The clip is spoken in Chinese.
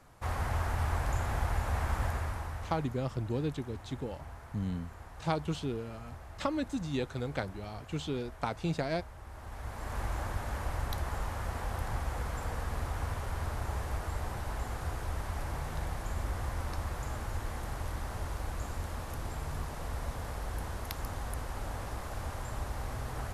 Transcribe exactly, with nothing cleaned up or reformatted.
它里边很多的这个机构，嗯，它就是他们自己也可能感觉啊，就是打听一下，哎，